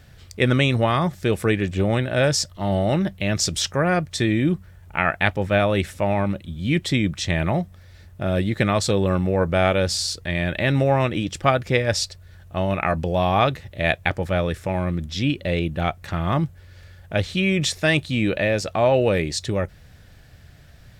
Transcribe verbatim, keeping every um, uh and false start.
In the meanwhile, feel free to join us on and subscribe to our Apple Valley Farm YouTube channel. Uh, you can also learn more about us and, and more on each podcast on our blog at apple valley farm g a dot com. A huge thank you, as always, to our